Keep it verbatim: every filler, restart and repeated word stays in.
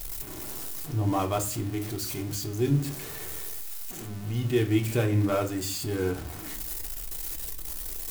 nochmal, was die Invictus Games so sind, wie der Weg dahin war, sich äh,